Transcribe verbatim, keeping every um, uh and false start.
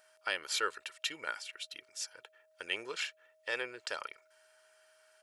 I am a servant of two masters, Stephen said, an English and an Italian.